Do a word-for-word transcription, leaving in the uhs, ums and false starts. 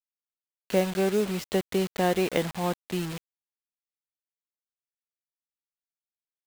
Kangaroo, Mister Teh Tarik and Horti.